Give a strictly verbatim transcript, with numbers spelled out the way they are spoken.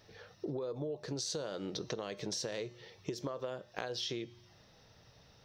were more concerned than I can say. His mother, as she